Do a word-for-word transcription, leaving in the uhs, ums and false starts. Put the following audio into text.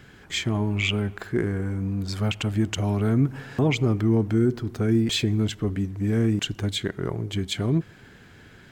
książek, zwłaszcza wieczorem. Można byłoby tutaj sięgnąć po Biblię i czytać ją dzieciom.